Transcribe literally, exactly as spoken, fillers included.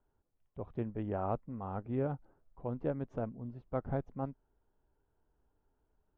Doch den bejahrten Magier konnte er mit seinem Unsichtbarkeitsmantel